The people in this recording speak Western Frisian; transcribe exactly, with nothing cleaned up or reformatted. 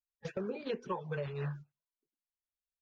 Famylje trochbringe.